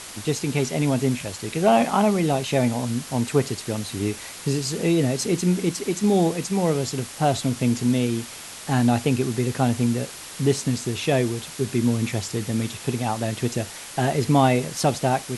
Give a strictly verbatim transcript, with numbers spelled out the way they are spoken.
just in case anyone's interested, because I don't, I don't really like sharing it on, on Twitter, to be honest with you, because it's, you know, it's it's it's it's more it's more of a sort of personal thing to me, and I think it would be the kind of thing that listeners to the show would, would be more interested than me just putting it out there on Twitter. Uh, is my Substack, which